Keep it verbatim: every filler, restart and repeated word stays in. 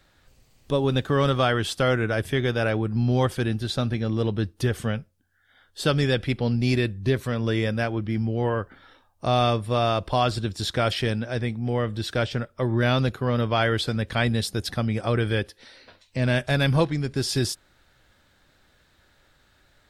But when the coronavirus started, I figured that I would morph it into something a little bit different, something that people needed differently, and that would be more of uh, positive discussion. I think more of discussion around the coronavirus and the kindness that's coming out of it. And I, and I'm hoping that this is